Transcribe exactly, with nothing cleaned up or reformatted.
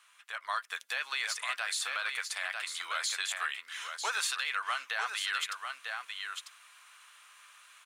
that marked the deadliest anti-Semitic attack in U S history. With us today to run down the years